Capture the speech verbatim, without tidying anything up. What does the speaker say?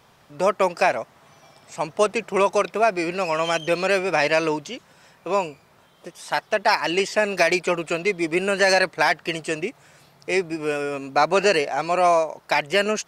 टंकार संपत्ति ठूल करथिबा विभिन्न गणमाध्यम रे भाइराल होउची एवं सातटा आलिशान गाड़ी चढ़ुचंदी विभिन्न जगार फ्लैट किनिचंदी ए बाबद आमर कार्यानुष्ठान